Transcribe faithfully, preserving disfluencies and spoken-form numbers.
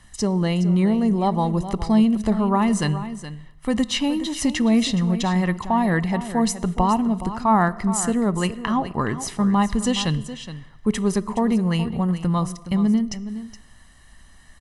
still lay nearly level with the plane of the horizon, for the change of situation which I had acquired had forced the bottom of the car considerably outwards from my position, which was accordingly one of the most imminent